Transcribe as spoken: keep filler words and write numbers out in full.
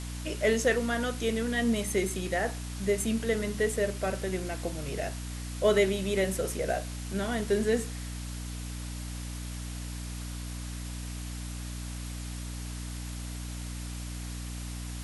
El ser humano tiene una necesidad de simplemente ser parte de una comunidad o de vivir en sociedad, ¿no? Entonces,